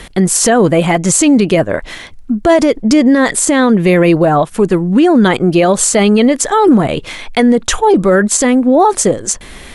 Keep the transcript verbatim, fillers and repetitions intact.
and so they had to sing together. But it did not sound very well, for the real nightingale sang in its own way, and the toy bird sang waltzes.